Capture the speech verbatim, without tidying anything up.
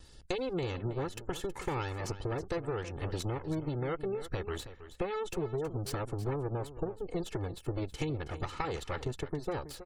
Any man who wants to pursue crime as a polite diversion and does not read the American newspapers fails to avail himself of one of the most potent instruments for the attainment of the highest artistic results.